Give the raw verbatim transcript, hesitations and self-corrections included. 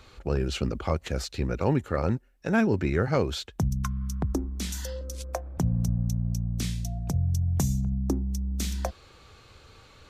Williams from the podcast team at Omicron, and I will be your host.